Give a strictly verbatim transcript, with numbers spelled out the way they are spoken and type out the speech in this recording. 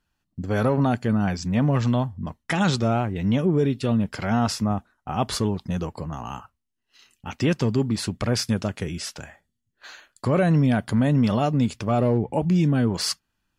Dve rovnaké nájsť nemožno, no každá je neuveriteľne krásna a absolútne dokonalá. A tieto duby sú presne také isté. Koreňmi a kmeňmi ladných tvarov objímajú